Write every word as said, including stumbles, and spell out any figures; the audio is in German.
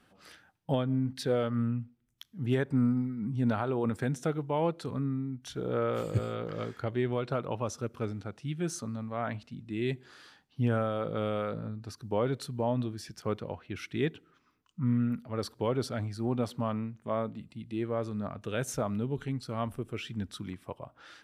Und ähm, wir hätten hier eine Halle ohne Fenster gebaut und äh, K W wollte halt auch was Repräsentatives. Und dann war eigentlich die Idee, hier äh, das Gebäude zu bauen, so wie es jetzt heute auch hier steht. Aber das Gebäude ist eigentlich so, dass man, war die, die Idee war, so eine Adresse am Nürburgring zu haben für verschiedene Zulieferer.